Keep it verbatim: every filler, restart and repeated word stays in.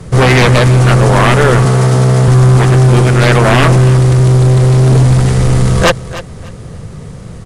Way you're heading on the water, and we're just moving right along.